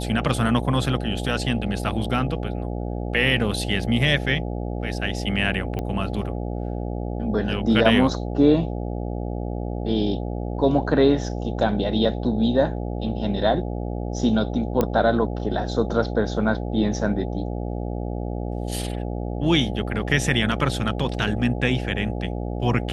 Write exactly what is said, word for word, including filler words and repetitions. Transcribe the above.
Si una persona no conoce lo que yo estoy haciendo y me está juzgando, pues no. Pero si es mi jefe, pues ahí sí me daría un poco más duro. Bueno, yo digamos creo. que, eh, ¿cómo crees que cambiaría tu vida en general si no te importara lo que las otras personas piensan de ti? Uy, yo creo que sería una persona totalmente diferente, porque